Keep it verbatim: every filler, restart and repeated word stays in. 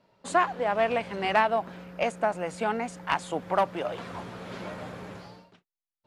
de haberle generado estas lesiones a su propio hijo.